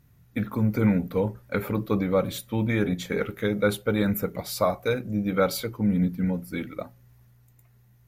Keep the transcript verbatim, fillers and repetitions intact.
Il contenuto è frutto di vari studi e ricerche da esperienze passate di diverse community Mozilla.